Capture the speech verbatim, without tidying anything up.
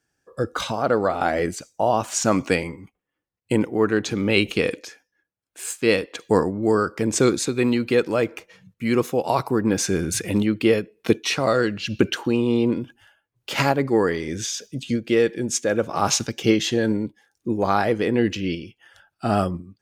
or cauterize off something in order to make it fit or work. And so so then you get like beautiful awkwardnesses, and you get the charge between categories. You get, instead of ossification, live energy. Um,